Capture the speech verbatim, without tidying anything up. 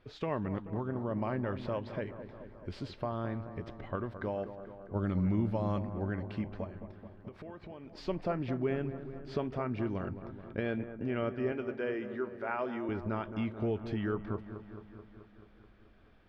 storm, and we're going to remind ourselves, hey, this is fine, it's part of golf, we're going to move on, we're going to keep playing. The fourth one, sometimes you win, sometimes you learn. And, you know, at the end of the day, your value is not equal to your performance.